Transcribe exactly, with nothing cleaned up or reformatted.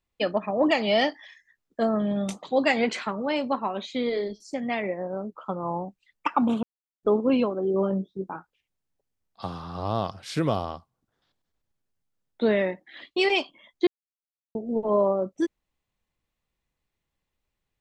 也不好。我感觉，嗯，我感觉肠胃不好是现代人可能大部分都会有的一个问题吧。啊，是吗？对，因为我自